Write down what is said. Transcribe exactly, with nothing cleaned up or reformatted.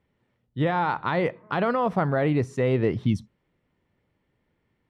Yeah, I, I don't know if I'm ready to say that he's